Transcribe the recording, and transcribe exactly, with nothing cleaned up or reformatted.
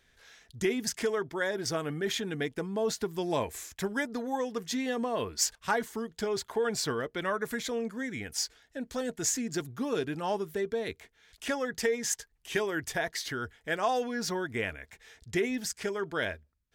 Dave's Killer Bread is on a mission to make the most of the loaf, to rid the world of G M Os, high-fructose corn syrup, and artificial ingredients, and plant the seeds of good in all that they bake. Killer taste, killer texture, and always organic. Dave's Killer Bread.